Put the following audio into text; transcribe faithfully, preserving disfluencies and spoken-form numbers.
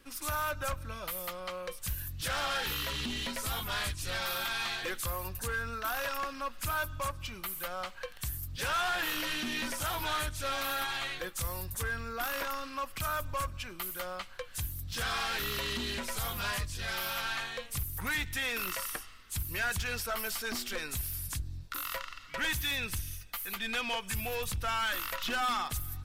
This Lord of loves, joy is on my child. The conquering Lion of tribe of Judah, joy is on my child. The conquering Lion of tribe of Judah, joy is on my child. Greetings, my dreams and my sisters. Greetings in the name of the Most High, Jah.